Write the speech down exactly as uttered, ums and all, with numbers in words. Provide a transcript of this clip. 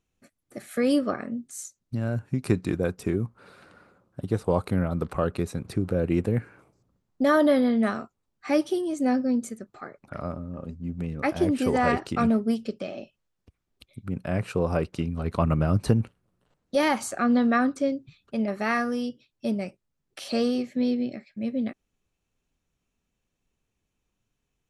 The free ones. Yeah, you could do that too. I guess walking around the park isn't too bad either. No, no, no, no. Hiking is not going to the park. Uh, you mean I can do actual that on hiking? a weekday. You mean actual hiking, like on a mountain? Yes, on the mountain, in the valley, in a cave, maybe. Okay, maybe not.